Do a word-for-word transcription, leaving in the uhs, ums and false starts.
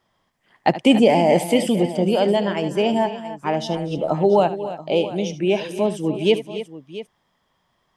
ابتدي اسسه بالطريقه اللي انا عايزاها علشان يبقى هو آه، مش بيحفظ وبيفهم